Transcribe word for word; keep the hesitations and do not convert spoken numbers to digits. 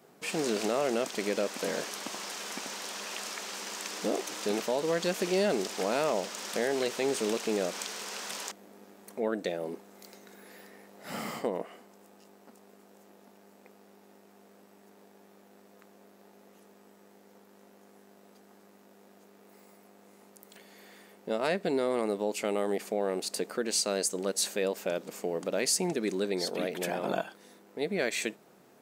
Options is not enough to get up there. Nope, didn't fall to our death again. Wow, apparently things are looking up. Or down. Huh. Now, I've been known on the Voltron Army forums to criticize the Let's Fail fad before, but I seem to be living it Speak, right traveler. now. Maybe I should